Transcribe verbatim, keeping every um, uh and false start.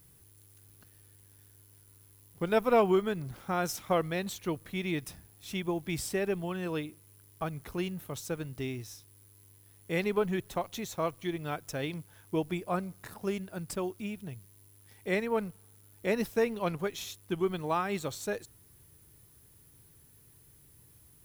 Whenever a woman has her menstrual period, she will be ceremonially unclean for seven days. Anyone who touches her during that time will be unclean until evening. Anyone, anything on which the woman lies or sits